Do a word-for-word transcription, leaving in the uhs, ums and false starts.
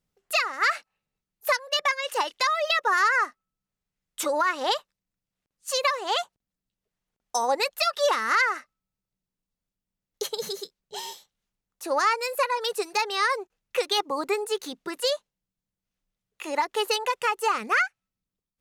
자, 상대방을 잘 떠올려봐. 좋아해? 싫어해? 어느 쪽이야? 좋아하는 사람이 준다면 그게 뭐든지 기쁘지? 그렇게 생각하지 않아?